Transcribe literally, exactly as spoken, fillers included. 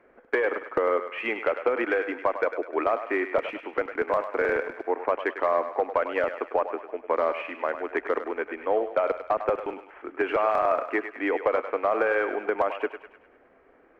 Sper că și încasările din partea populației, dar și subvențiile noastre vor face ca compania să poată cumpăra și mai multe cărbune din nou, dar astea sunt deja chestii operaționale unde mă aștept